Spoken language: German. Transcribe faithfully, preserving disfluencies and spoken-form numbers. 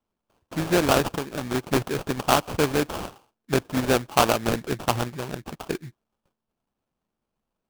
Diese Leistung ermöglicht es dem Ratsvorsitz, mit diesem Parlament in Verhandlungen zu treten.